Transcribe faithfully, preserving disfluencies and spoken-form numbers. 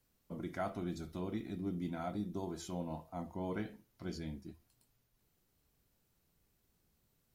fabbricato viaggiatori e due binari dove sono ancore presenti.